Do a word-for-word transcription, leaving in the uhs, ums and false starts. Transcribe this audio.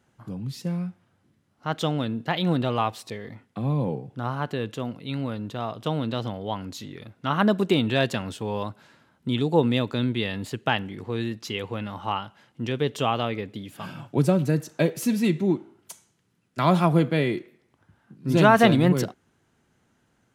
龙虾，它中文它英文叫 lobster 哦、oh. ，然后它的中英文叫中文叫什么忘记了。然后他那部电影就在讲说，你如果没有跟别人是伴侣或者是结婚的话，你就会被抓到一个地方。我知道你在哎，是不是一部？然后他会被，你觉得他在里面找？